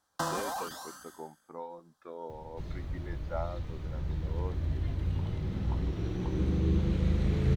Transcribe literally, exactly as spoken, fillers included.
certo, in questo confronto privilegiato della Meloni.